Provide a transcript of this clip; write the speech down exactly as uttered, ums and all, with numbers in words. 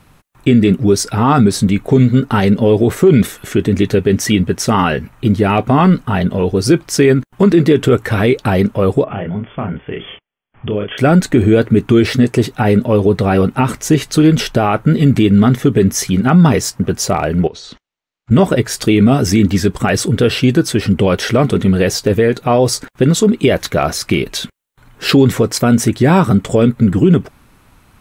In den U S A müssen die Kunden ein Euro fünf für den Liter Benzin bezahlen, in Japan ein Euro siebzehn und in der Türkei ein Euro einundzwanzig. Deutschland gehört mit durchschnittlich ein Euro dreiundachtzig zu den Staaten, in denen man für Benzin am meisten bezahlen muss. Noch extremer sehen diese Preisunterschiede zwischen Deutschland und dem Rest der Welt aus, wenn es um Erdgas geht. Schon vor zwanzig Jahren träumten grüne